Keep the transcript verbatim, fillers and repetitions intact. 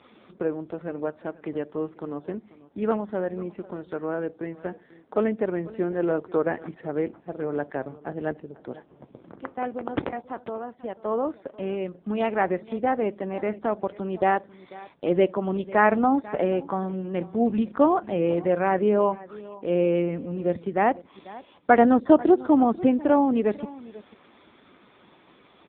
preguntas al WhatsApp que ya todos conocen y vamos a dar inicio con nuestra rueda de prensa con la intervención de la doctora Isabel Arreola Caro. Adelante, doctora. ¿Qué tal? Buenos días a todas y a todos. Eh, muy agradecida de tener esta oportunidad eh, de comunicarnos eh, con el público eh, de Radio eh, Universidad. Para nosotros como Centro Universitario